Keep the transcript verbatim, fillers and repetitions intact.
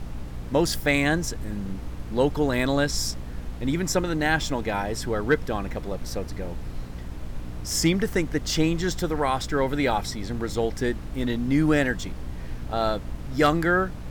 Most fans and local analysts, and even some of the national guys who I ripped on a couple episodes ago, seem to think the changes to the roster over the offseason resulted in a new energy. Uh, younger,